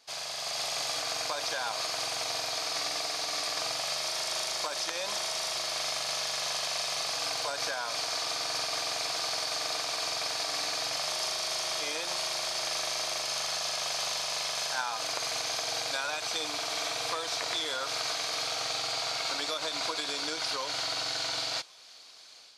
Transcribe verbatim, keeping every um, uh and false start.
Clutch out. Clutch in. Clutch out. In. Out. Now that's in first gear. Let me go ahead and put it in neutral.